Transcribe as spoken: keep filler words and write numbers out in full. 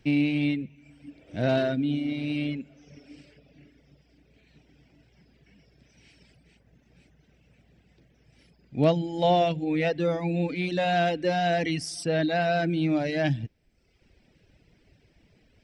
آمين. والله يدعو إلى دار السلام ويهدي